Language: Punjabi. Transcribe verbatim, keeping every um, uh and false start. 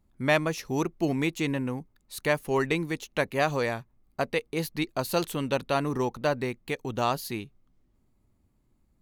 ਮੈਂ ਮਸ਼ਹੂਰ ਭੂਮੀ ਚਿੰਨ੍ਹ ਨੂੰ ਸਕੈਫੋਲਡਿੰਗ ਵਿੱਚ ਢੱਕਿਆ ਹੋਇਆ ਅਤੇ ਇਸ ਦੀ ਅਸਲ ਸੁੰਦਰਤਾ ਨੂੰ ਰੋਕਦਾ ਦੇਖ ਕੇ ਉਦਾਸ ਸੀ।